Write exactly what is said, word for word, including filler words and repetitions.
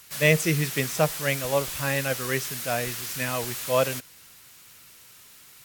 Nancy, who's been suffering a lot of pain over recent days, is now with God and